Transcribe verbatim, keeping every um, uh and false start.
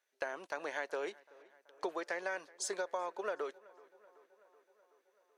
tám tháng mười hai tới. Cùng với Thái Lan, Singapore cũng là đội